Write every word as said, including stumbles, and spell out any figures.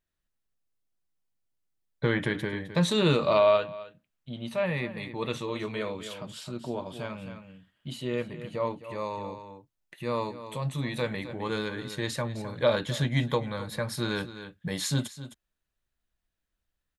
对对对，但是呃，你你在美国的时候有没有尝试过，好像一些美比较比较比较专注于在美国的一些项目，呃，就是运动呢，像是美式。